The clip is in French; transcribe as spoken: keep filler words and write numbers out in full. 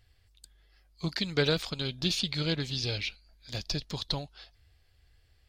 Aucune balafre ne défigurait le visage, la tête pourtant